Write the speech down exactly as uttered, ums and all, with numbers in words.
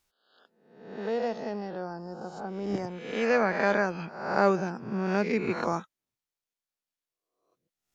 Bere generoan eta familian kide bakarra da, hau da, monotipikoa.